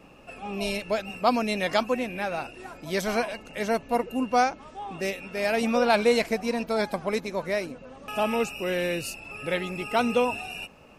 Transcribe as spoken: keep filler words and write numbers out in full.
Ni, vamos, ni en el campo ni en nada. Y eso es, eso es por culpa de, de ahora mismo de las leyes que tienen todos estos políticos que hay. Estamos pues reivindicando